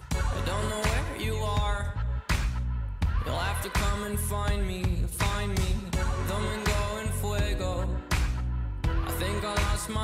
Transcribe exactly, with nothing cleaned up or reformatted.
I don't know where you are. You'll have to come and find me, find me. Domingo en fuego. I think I lost my